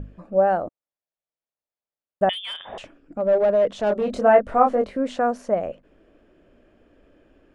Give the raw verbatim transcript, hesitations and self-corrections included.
Well, that, although whether it shall be to thy profit, who shall say?